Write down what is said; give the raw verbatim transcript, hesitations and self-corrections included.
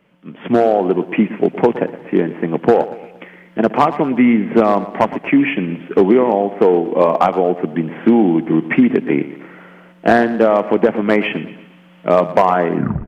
small little peaceful protests here in Singapore. And apart from these um, prosecutions, uh, we are also uh, I've also been sued repeatedly, and uh, for defamation uh, by